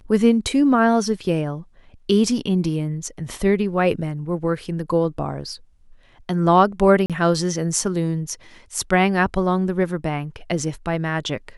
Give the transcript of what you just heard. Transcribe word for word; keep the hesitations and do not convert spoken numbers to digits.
Within two miles of Yale, eighty Indians and thirty white men were working the gold bars, and log boarding houses and saloons sprang up along the riverbank as if by magic.